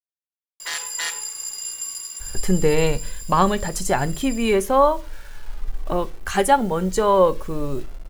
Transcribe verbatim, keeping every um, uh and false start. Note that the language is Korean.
같은데 마음을 다치지 않기 위해서 어, 가장 먼저 그